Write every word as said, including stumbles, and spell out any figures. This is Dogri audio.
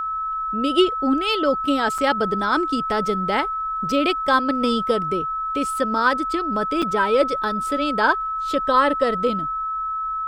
मिगी उ'नें लोकें आसेआ बदनाम कीता जंदा ऐ जेह्ड़े कम्म नेईं करदे ते समाज च मते जायज अनसरें दा शकार करदे न।